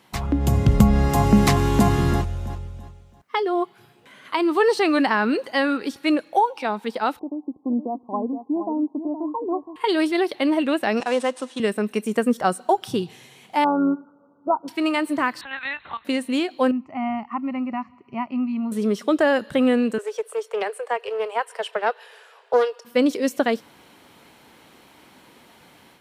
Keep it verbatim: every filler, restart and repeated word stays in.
Hallo, einen wunderschönen guten Abend. Ähm, ich bin unglaublich aufgeregt. Ich bin sehr freudig, hier sein zu dürfen. Hallo. Hallo, ich will euch ein Hallo sagen, aber ihr seid so viele, sonst geht sich das nicht aus. Okay. Ähm, ja, ich bin den ganzen Tag schon nervös, obviously, und äh, habe mir dann gedacht, ja, irgendwie muss ich mich runterbringen, dass ich jetzt nicht den ganzen Tag irgendwie ein Herzkasperl habe. Und wenn ich Österreich